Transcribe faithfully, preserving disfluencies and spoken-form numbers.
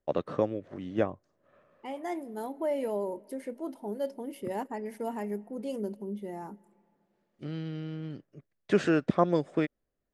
考的科目不一样。哎，那你们会有就是不同的同学，还是说还是固定的同学啊？嗯，就是他们会。